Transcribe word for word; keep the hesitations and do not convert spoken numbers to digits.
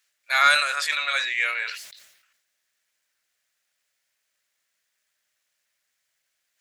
Ah, no, esa sí no me la llegué a ver.